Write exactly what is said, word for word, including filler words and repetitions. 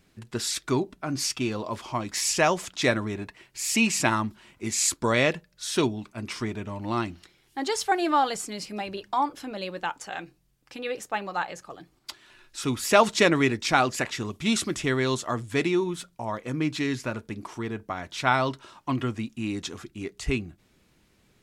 the scope and scale of how self-generated C SAM is spread, sold and traded online. Now, just for any of our listeners who maybe aren't familiar with that term, can you explain what that is, Colin? So self-generated child sexual abuse materials are videos or images that have been created by a child under the age of eighteen.